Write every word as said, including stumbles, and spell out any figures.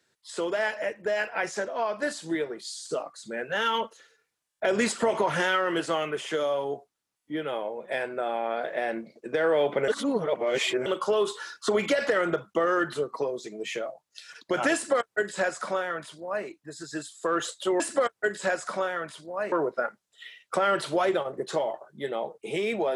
So that, that I said, oh, this really sucks, man. Now, at least Procol Harum is on the show, you know, and uh, and they're open. And the close. So we get there, and the Byrds are closing the show. But uh, this Byrds has Clarence White. This is his first tour. This Byrds has Clarence White with them. Clarence White on guitar, you know. He was